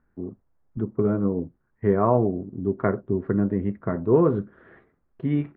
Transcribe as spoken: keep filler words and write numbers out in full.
do plano real do, do Fernando Henrique Cardoso, que